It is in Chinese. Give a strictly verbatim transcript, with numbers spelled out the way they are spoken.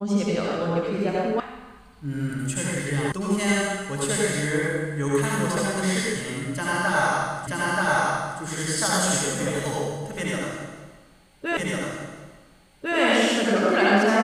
东西也比较多，也可以在户外。嗯，确实是这样。冬天我确实有看过相关的视频，加拿大，加拿大就是下雪特别厚，特别冷，特别冷。对，是的，主要是来自加